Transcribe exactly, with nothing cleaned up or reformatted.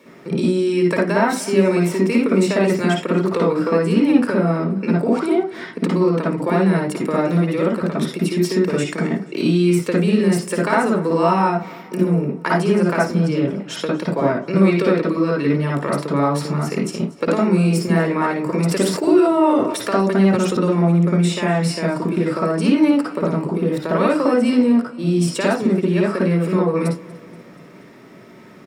И тогда все мои цветы помещались в наш продуктовый холодильник на кухне. Это было там буквально типа одно ведерко там, с пятью цветочками. И стабильность заказа была ну, один заказ в неделю, что-то такое. Ну и то это было для меня просто вау, с ума сойти. Потом мы сняли маленькую мастерскую, стало понятно, что дома мы не помещаемся, купили холодильник, потом купили второй холодильник, и сейчас мы переехали в новую мастерскую.